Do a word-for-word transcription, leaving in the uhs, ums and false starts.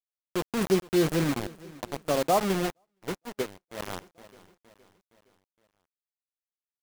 Пункт землі. По стародавньому